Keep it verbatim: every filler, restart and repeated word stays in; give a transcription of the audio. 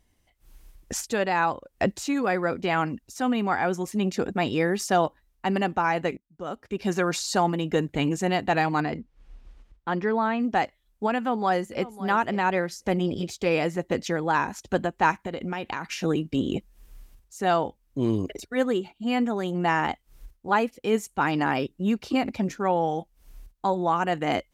stood out. Uh, two, I wrote down so many more. I was listening to it with my ears. So I'm going to buy the book because there were so many good things in it that I want to underline. But one of them was, it's oh, not a matter of spending each day as if it's your last, but the fact that it might actually be. So mm. it's really handling that life is finite. You can't control a lot of it.